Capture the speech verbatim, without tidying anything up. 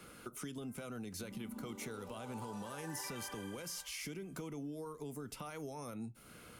Friedland, founder and executive co-chair of Ivanhoe Mines, says the West shouldn't go to war over Taiwan.